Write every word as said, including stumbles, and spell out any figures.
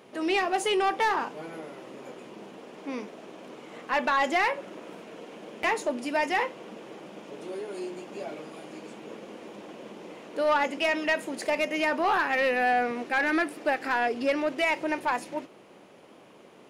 তুমি আবার সেই নটা? হুম। আর বাজার, সবজি বাজার? তো আজকে আমরা ফুচকা খেতে যাব, আর কারণ আমার ইয়ের মধ্যে এখন ফাস্টফুড